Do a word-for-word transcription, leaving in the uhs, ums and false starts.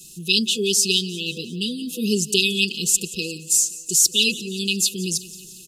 adventurous young rabbit known for his daring escapades, despite warnings from his